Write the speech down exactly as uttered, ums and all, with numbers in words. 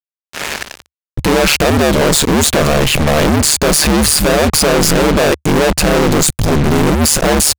Der Standard aus Österreich meint, das Hilfswerk sei selber eher Teil des Problems als